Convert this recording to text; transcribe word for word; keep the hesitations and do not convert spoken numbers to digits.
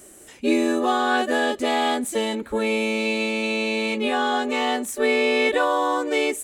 You are the dancing queen, young and sweet, only